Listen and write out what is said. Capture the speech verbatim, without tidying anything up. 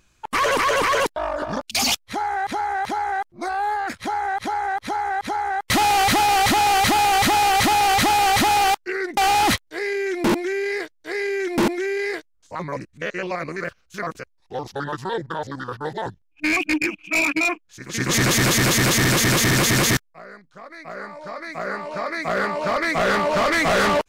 Family, they align with it. Serve it. Or for my throat, off with it, bro. I am coming, I am coming, I am coming, I am coming, I am coming, I am